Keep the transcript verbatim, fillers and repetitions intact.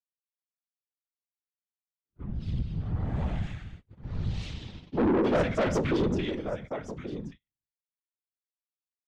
Using their specialty. Using their specialty.